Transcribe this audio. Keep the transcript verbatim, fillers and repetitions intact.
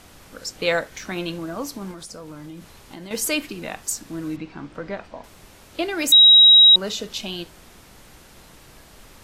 There are training wheels when we're still learning, and there's safety nets when we become forgetful. In a recent militia chain